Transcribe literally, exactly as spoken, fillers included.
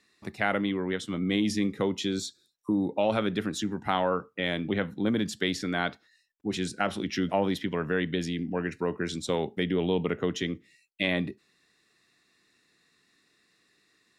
academy where we have some amazing coaches who all have a different superpower, and we have limited space in that, which is absolutely true. All of these people are very busy mortgage brokers, and so they do a little bit of coaching. And